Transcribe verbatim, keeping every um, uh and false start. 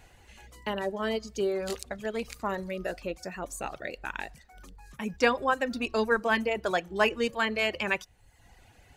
And I wanted to do a really fun rainbow cake to help celebrate that. I don't want them to be over blended, but like lightly blended, and I